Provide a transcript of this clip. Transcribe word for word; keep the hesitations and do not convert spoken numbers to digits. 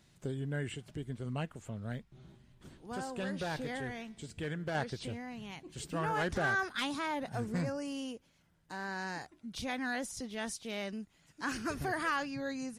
That you know you should speak into the microphone, right? Well, just getting we're back sharing. At you. Just getting back we're at you. Sharing it. Just throwing you know it right what, Tom? back. I had a really uh, generous suggestion uh, for how you were using